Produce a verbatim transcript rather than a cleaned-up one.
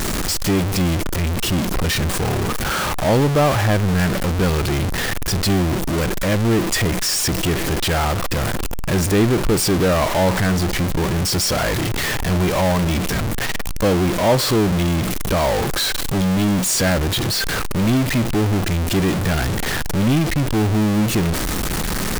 dig deep, and keep pushing forward. All about having that ability to do whatever it takes to get the job done. As David puts it, there are all kinds of people in society, and we all need them. But we also need dogs. We need savages. We need people who can get it done. We need people who we can